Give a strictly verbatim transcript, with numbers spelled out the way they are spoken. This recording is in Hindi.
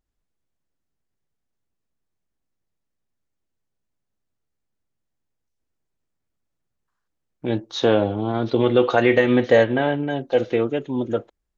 अच्छा। हाँ तो मतलब खाली टाइम में तैरना वैरना करते हो क्या तुम मतलब?